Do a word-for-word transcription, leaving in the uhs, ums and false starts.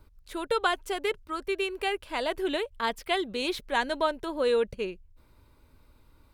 ছোট বাচ্চাদের প্রতিদিনকার খেলাধুলোয় আজকাল বেশ প্রাণবন্ত হয়ে ওঠে।